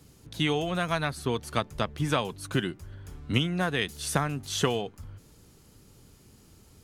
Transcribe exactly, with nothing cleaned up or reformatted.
大長ナスを使ったピザを作る。みんなで地産地消。